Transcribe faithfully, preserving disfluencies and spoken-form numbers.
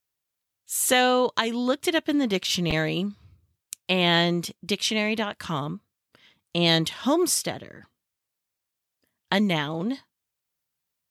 So I looked it up in the dictionary and dictionary dot com, and homesteader, a noun,